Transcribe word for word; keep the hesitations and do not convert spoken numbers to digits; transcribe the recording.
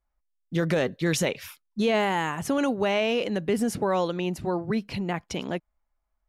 you're good. You're safe. Yeah. So in a way, in the business world, it means we're reconnecting. Like